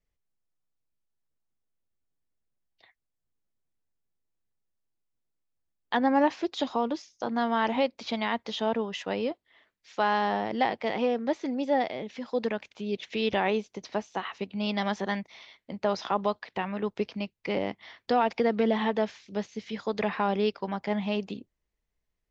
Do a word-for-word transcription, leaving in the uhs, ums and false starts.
انا ما لفتش خالص، انا ما لحقتش يعني، قعدت شهر وشويه. فلا ك- هي بس الميزه في خضره كتير، في لو عايز تتفسح في جنينه مثلا انت واصحابك تعملوا بيكنيك، آه، تقعد كده بلا هدف بس في خضره حواليك ومكان هادي.